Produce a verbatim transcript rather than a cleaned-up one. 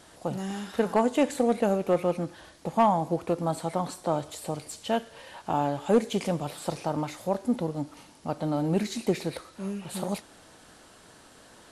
Тэр Гожи их сургуулийн хувьд бол тухайн хүүхдүүд маань Солонгостой очиж суралцчаад хоёр жилийн боловсролоор маш хурдан түргэн одоо нэг мэргэжил дэвшлүүлэх сургалт